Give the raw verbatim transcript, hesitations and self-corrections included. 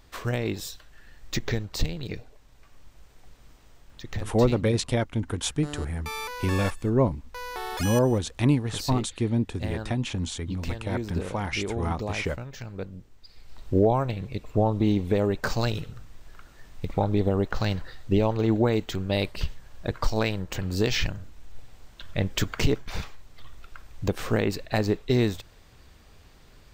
praise to continue. to continue. Before the base captain could speak to him, he left the room, nor was any response see, given to the attention signal the captain the, flashed the throughout the ship. Function, but warning, it won't be very clean. It won't be very clean. The only way to make a clean transition and to keep the phrase as it is